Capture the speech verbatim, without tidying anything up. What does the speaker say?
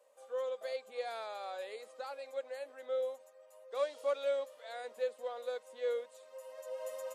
Slovakia. He's starting with an entry move, going for the loop, and this one looks huge.